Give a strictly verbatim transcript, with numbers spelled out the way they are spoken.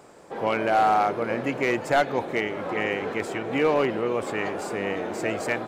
Con, la, con el dique de Chacos que, que, que se hundió y luego se, se, se incendió.